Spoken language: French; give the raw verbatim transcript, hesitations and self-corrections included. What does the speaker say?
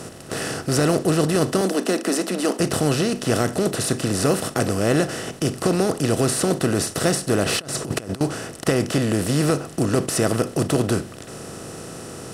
Nous allons aujourd'hui entendre quelques étudiants étrangers qui racontent ce qu'ils offrent à Noël et comment ils ressentent le stress de la chasse aux cadeaux tel qu'ils le vivent ou l'observent autour d'eux.